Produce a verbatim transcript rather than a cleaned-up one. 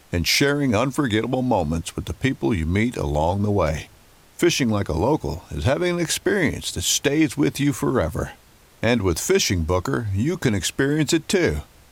and sharing unforgettable moments with the people you meet along the way. Fishing like a local is having an experience that stays with you forever. And with Fishing Booker, you can experience it too.